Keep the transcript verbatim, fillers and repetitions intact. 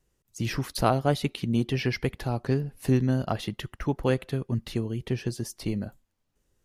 Sie schuf zahlreiche kinetische Spektakel, Filme, Architekturprojekte und theoretische Systeme.